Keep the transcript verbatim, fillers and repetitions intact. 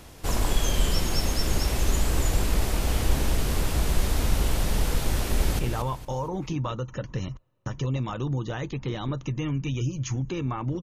अलावा औरों की इबादत करते हैं ताकि उन्हें मालूम हो जाए कि क़यामत के दिन उनके यही झूठे माबूद